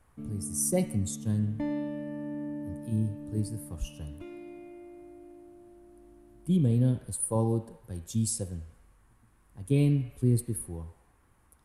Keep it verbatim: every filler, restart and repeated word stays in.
plays the second string, and A plays the first string. D minor is followed by G seven. Again, play as before.